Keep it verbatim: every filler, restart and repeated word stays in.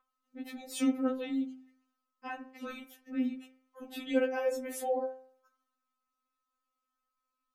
between Super League and Elite League continued as before.